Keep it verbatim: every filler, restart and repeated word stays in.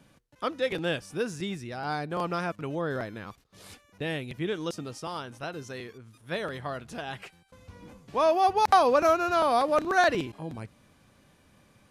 I'm digging this. This is easy. I know I'm not having to worry right now. Dang, if you didn't listen to signs, that is a very hard attack. Whoa, whoa, whoa! No, no, no! I wasn't ready! Oh my